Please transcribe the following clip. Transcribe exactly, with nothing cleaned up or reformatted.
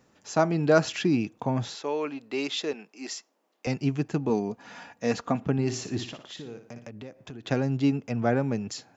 Some industry consolidation is inevitable as companies restructure and adapt to the challenging environments.